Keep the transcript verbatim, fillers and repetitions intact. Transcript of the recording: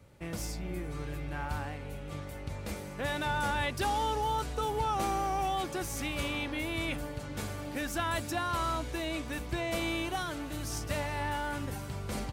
miss you tonight. And I don't want the world to see me, 'cause I don't think that they'd understand.